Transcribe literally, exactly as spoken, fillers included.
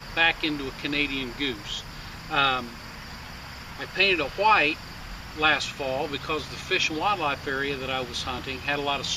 back into a Canadian goose. Um, I painted it white last fall because the Fish and Wildlife area that I was hunting had a lot of